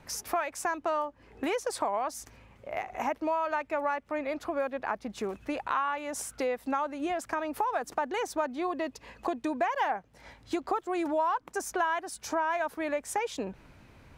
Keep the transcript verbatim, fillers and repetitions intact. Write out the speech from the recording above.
For example, Lise's horse had more like a right brain introverted attitude. The eye is stiff, now the ear is coming forwards. But Liz, what you did could do better. You could reward the slightest try of relaxation.